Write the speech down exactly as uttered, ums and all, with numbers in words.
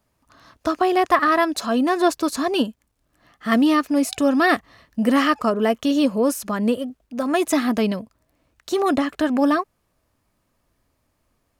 तपाईँलाई त आराम छैन जस्तो छ नि। हामी आफ्नो स्टोरमा ग्राहकहरूलाई केही होस् भन्ने एकदमै चाहँदैनौँ। के म डाक्टर बोलाऊँ?